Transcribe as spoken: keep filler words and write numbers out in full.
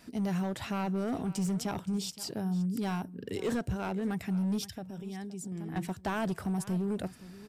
in der Haut habe und die sind ja auch nicht ähm, ja irreparabel, man kann die nicht reparieren, die sind dann einfach da, die kommen aus der Jugend, aus